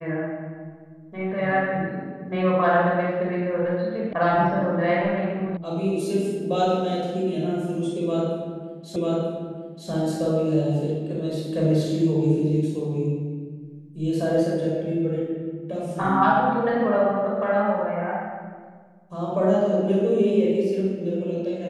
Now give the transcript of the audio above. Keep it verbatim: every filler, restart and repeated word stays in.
मेरा। नहीं तो यार नहीं हो पा रहा था मेरे से भी, तो सोची आराम से हो जाएगा, लेकिन मुझे अभी सिर्फ बात मैथ की नहीं है ना, फिर उसके बाद उसके बाद साइंस का भी है, फिर केमिस्ट्री होगी, फिजिक्स होगी, ये सारे सब्जेक्ट भी बड़े टफ हैं। हाँ तो तूने थोड़ा बहुत तो पढ़ा होगा यार। हाँ पढ़ा तो, मेरे को यही है कि सिर्फ मेरे को लगता है